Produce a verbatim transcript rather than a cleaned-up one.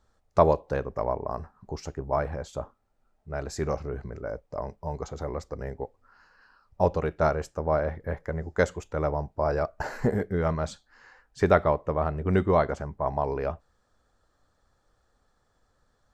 tavoitteita tavallaan kussakin vaiheessa näille sidosryhmille, että on, onko se sellaista niin kuin autoritääristä vai eh, ehkä niin kuin keskustelevampaa ja Y M S sitä kautta vähän niin kuin nykyaikaisempaa mallia.